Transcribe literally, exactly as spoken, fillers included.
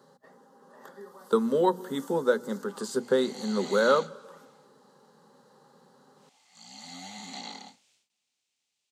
The more people that can participate in the web,